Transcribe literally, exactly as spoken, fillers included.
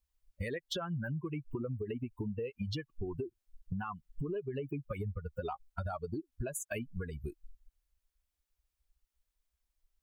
Electron நன்கொடை புலம் விளைவை கொண்ட இஜட் போது நாம் புல விளைவை பயன்படுத்தலாம், அதாவது பிளஸ் ஐ விளைவு.